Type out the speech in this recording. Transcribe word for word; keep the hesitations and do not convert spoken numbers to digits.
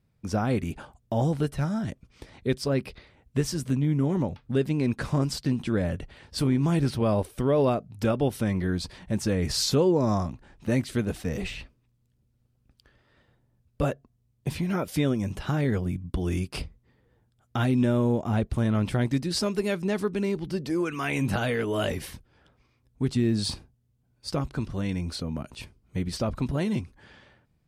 anxiety all the time. It's like this is the new normal, living in constant dread. So we might as well throw up double fingers and say, so long, thanks for the fish. But if you're not feeling entirely bleak, I know I plan on trying to do something I've never been able to do in my entire life, which is stop complaining so much. Maybe stop complaining.